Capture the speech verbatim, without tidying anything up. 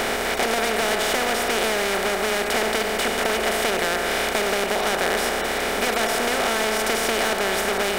And loving God, show us the area where we are tempted to point a finger and label others. Give us new eyes to see others the way